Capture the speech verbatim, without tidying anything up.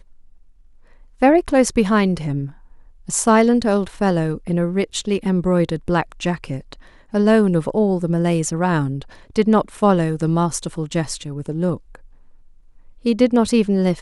Very close behind him, a silent old fellow in a richly embroidered black jacket, alone of all the Malays around, did not follow the masterful gesture with a look. He did not even lift